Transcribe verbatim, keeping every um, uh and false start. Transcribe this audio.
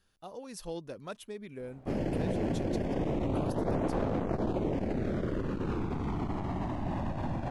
I always hold that much may be learned by a casual chit-chat across the